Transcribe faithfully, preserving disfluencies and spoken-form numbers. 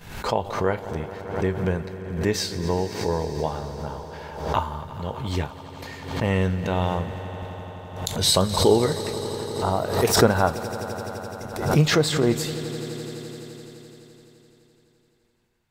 call correctly, they've been this low for a while now. Uh, no, yeah. And um, sun clover, uh, it's going to have interest rates